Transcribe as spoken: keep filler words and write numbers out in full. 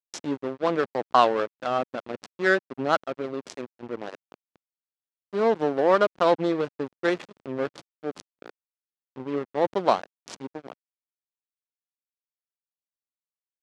see the wonderful power of God, that my spirit did not utterly sink under my life. Still, the Lord upheld me with his gracious and merciful spirit, and we were both alive to see the light.